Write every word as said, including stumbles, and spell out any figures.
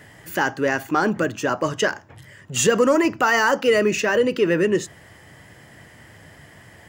सातवें आसमान पर जा पहुंचा जब उन्होंने पाया कि नैमिषारण्य के विभिन्न